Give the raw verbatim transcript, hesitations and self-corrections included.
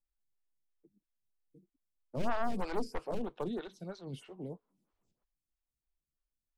اه اه، ما انا لسه في اول الطريق، لسه نازل من الشغل اهو.